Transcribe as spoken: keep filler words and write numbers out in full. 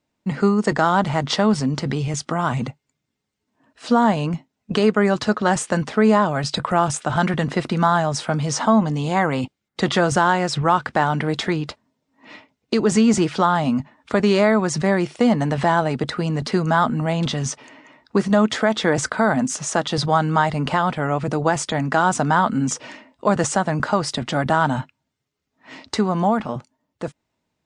who the god had chosen to be his bride. Flying, Gabriel took less than three hours to cross the one hundred fifty miles from his home in the Eyrie to Josiah's rock-bound retreat. It was easy flying, for the air was very thin in the valley between the two mountain ranges, with no treacherous currents such as one might encounter over the western Gaza Mountains or the southern coast of Jordana. To a mortal,